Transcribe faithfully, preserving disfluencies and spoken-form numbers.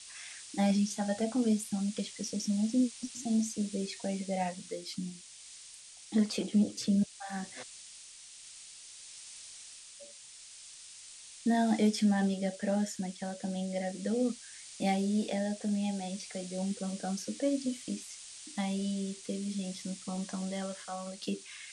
Né? A gente estava até conversando que as pessoas são muito insensíveis com as grávidas, né? Eu tive, tinha uma... Não, eu tinha uma amiga próxima que ela também engravidou, e aí ela também é médica e deu um plantão super difícil. Aí teve gente no plantão dela falando que